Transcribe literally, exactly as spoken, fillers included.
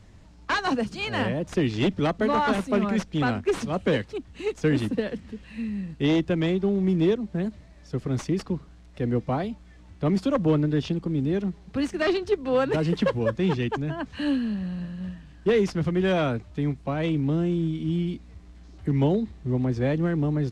Ah, Nordestina? É, de Sergipe, lá perto Nossa, da Padre Crispina, lá perto, Sergipe. Certo. E também de um mineiro, né, seu Francisco, que é meu pai. Então é uma mistura boa, né, nordestino com mineiro. Por isso que dá gente boa, né? Dá gente boa, tem jeito, né? E é isso, minha família tem um pai, mãe e irmão, irmão mais velho e uma irmã mais